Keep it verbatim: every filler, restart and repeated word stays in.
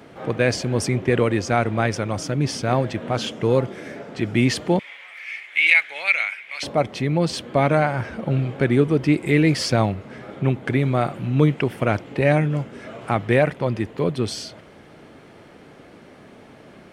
pudéssemos interiorizar mais a nossa missão de pastor, de bispo. E agora nós partimos para um período de eleição, num clima muito fraterno, aberto, onde todos